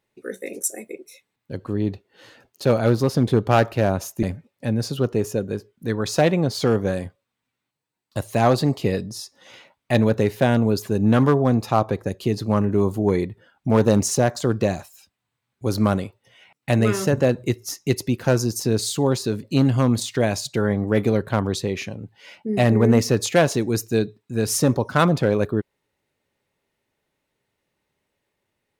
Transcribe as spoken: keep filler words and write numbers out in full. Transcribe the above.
things, I think. Agreed. So I was listening to a podcast, and this is what they said. They were citing a survey, a thousand kids, and what they found was the number one topic that kids wanted to avoid more than sex or death was money. And they wow. said that it's it's because it's a source of in-home stress during regular conversation. Mm-hmm. And when they said stress, it was the the simple commentary, like we were